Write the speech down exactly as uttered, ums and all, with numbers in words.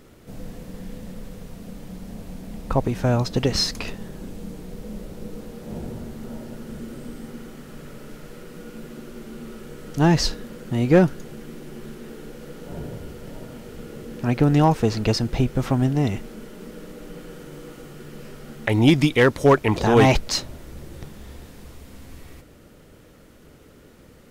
Copy files to disk. Nice. There you go. Can I go in the office and get some paper from in there? I need the airport employee. Damn it.